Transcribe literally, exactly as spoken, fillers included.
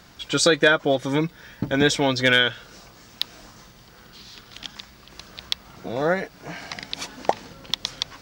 So just like that, both of them. And this one's gonna... Alright.